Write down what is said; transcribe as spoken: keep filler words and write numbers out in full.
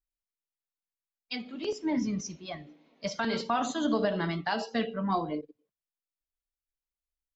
El turisme és incipient, es fan esforços governamentals per promoure'l.